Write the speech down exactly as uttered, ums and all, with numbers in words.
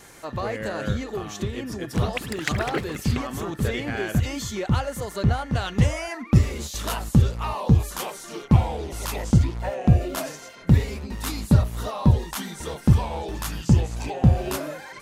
Weiter hier rumstehen, um, du brauchst nicht mal bis vier zu zehn, bis ich hier alles auseinander nehm. Ich raste aus, raste aus, raste aus, wegen dieser Frau, dieser Frau, dieser Frau.